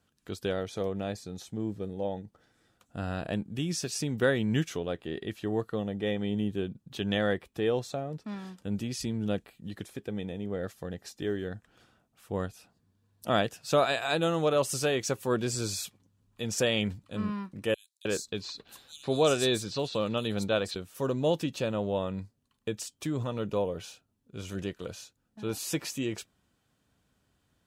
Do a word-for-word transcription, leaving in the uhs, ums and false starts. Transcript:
because they are so nice and smooth and long. Uh, and these seem very neutral. Like if you're working on a game and you need a generic tail sound, mm. then these seem like you could fit them in anywhere for an exterior fourth. All right, so I, I don't know what else to say except for this is insane and mm. get it. It's for what it is. It's also not even that expensive. For the multi-channel one, it's two hundred dollars. This is ridiculous. So it's sixty. Exp-